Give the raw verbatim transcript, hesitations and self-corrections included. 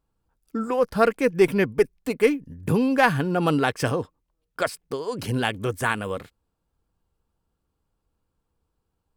लोथर्के देख्ने बित्तिकै ढुङ्गा हान्न मन लाग्छ हौ। कस्तो घिनलाग्दो जानवर!